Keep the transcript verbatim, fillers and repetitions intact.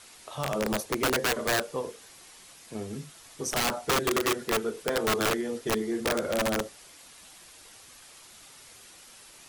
हाँ, अगर मस्ती के लिए कर रहा है तो तो साथ पे जो गेम्स खेल सकते हैं वो सारे गेम्स खेल के एक बार